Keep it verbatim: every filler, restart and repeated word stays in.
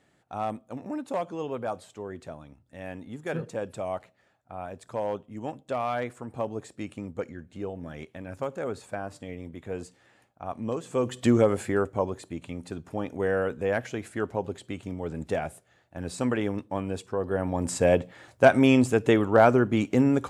Um, I want to talk a little bit about storytelling, and you've got a TED Talk. Uh, it's called "You Won't Die from Public Speaking, but Your Deal Might," and I thought that was fascinating because uh, most folks do have a fear of public speaking to the point where they actually fear public speaking more than death. And as somebody on this program once said, that means that they would rather be in the